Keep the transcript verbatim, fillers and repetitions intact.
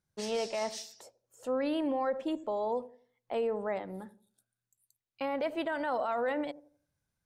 We need to gift three more people a rim. And if you don't know, a rim